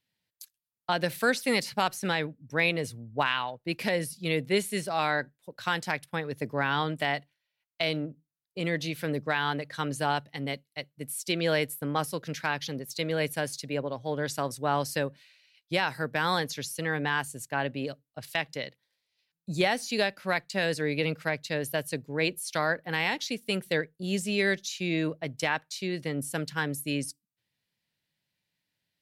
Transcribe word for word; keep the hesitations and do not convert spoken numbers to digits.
Uh, the first thing that pops in my brain is wow, because, you know, this is our contact point with the ground, that and energy from the ground that comes up and that that stimulates the muscle contraction, that stimulates us to be able to hold ourselves well. So yeah, her balance, her center of mass has got to be affected. Yes, you got correct toes or you're getting correct toes. That's a great start. And I actually think they're easier to adapt to than sometimes these